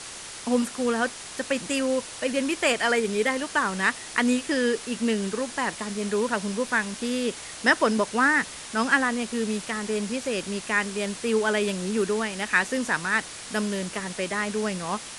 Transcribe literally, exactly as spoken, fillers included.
โฮมสคูลแล้วจะไปติวไปเรียนพิเศษอะไรอย่างนี้ได้หรือเปล่านะอันนี้คืออีกหนึ่งรูปแบบการเรียนรู้ค่ะคุณผู้ฟังที่แม่ฝนบอกว่าน้องอารันเนี่ยคือมีการเรียนพิเศษมีการเรียนติวอะไรอย่างนี้อยู่ด้วยนะคะซึ่งสามารถดำเนินการไปได้ด้วยเนาะ